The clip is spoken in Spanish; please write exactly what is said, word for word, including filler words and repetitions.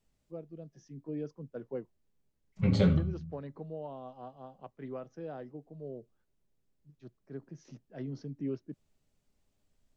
jugar durante cinco días con tal juego. Entiendo. Los ponen como a, a, a privarse de algo como, yo creo que sí hay un sentido espiritual.